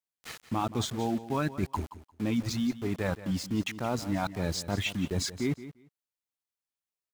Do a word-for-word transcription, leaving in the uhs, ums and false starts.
Má to svou poetiku. Nejdřív jde písnička z nějaké starší desky,